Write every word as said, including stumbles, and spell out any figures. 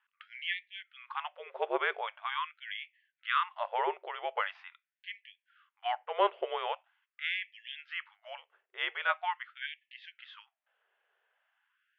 ধুনীয়াকৈ পুংখানুপুংখভাৱে অধ্যয়ন কৰি জ্ঞান আহৰণ কৰিব পাৰিছিল। কিন্তু বৰ্তমান সময়ত এই বুৰঞ্জী ভূগোল এইবিলাকৰ বিষয়ত কিছু কিছু